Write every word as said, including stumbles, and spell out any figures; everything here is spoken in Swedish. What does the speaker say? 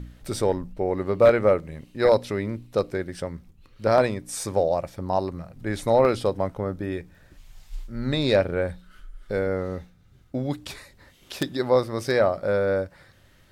såld på Oliver Berg-värvningen. Jag tror inte att det är liksom, det här är inget svar för Malmö. Det är snarare så att man kommer bli mer eh, ok, vad ska man säga, eh,